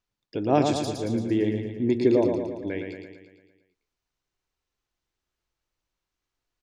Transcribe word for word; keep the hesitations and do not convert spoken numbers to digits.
the largest of them being Miquelon Lake.